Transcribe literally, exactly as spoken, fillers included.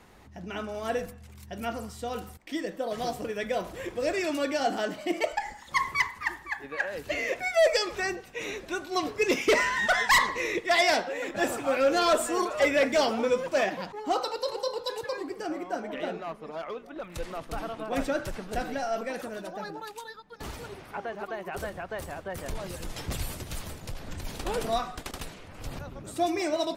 حد معه موارد؟ حد معه فصل السولف؟ كذا ترى ناصر اذا قام غريب ما قالها الحين. اذا ايش؟ اذا قمت انت تطلب كل يا عيال اسمعوا ناصر اذا قام من الطيحه. ها طب طب طب طب طب قدامي قدامي قدامي ناصر. اعوذ بالله من الناصر. وين شوت؟ لا لا ابغى لك انا عطيت عطيت عطيت عطيت عطيت راح صوم مين والله